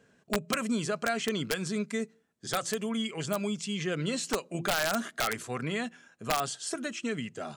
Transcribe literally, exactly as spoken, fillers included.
U první zaprášený benzinky za cedulí oznamující, že město Ukiah, Kalifornie, vás srdečně vítá.